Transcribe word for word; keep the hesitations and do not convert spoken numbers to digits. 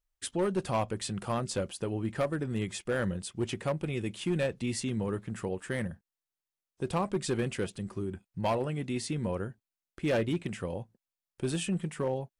explored the topics and concepts that will be covered in the experiments which accompany the Q net D C Motor Control Trainer. The topics of interest include modeling a D C motor, P I D control, position control,